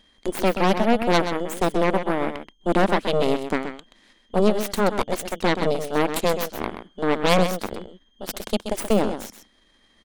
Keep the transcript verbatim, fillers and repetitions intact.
Instead, Gregory Groshans said not a word, whatever he may have thought, when he was told that Mister Daubony's Lord Chancellor, Lord Ramsden, was to keep the seals.